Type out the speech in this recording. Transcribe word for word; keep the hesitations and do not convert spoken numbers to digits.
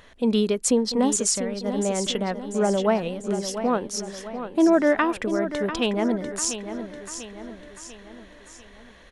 Indeed, it seems Indeed, necessary it seems that necessary a man should have run away at least once, in order afterward to attain eminence.